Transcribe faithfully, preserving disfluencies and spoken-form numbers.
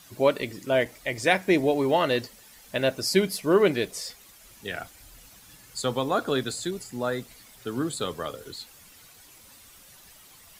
what ex like exactly what we wanted, and that the suits ruined it. Yeah. So, but luckily the suits like the Russo brothers.